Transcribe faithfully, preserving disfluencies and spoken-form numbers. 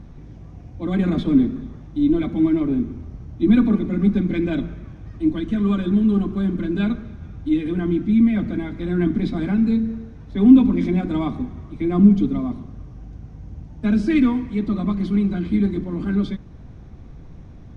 por varias razones, y no las pongo en orden. Primero, porque permite emprender. En cualquier lugar del mundo uno puede emprender, y desde una MIPYME hasta generar una empresa grande. Segundo, porque genera trabajo, y genera mucho trabajo. Tercero, y esto capaz que es un intangible que por lo general no se